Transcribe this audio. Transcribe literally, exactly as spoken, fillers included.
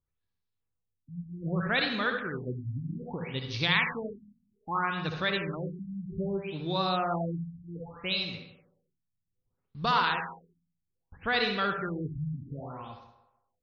Where Freddie Mercury, the, the jacket on the Freddie Mercury was outstanding. But Freddie Mercury was more off.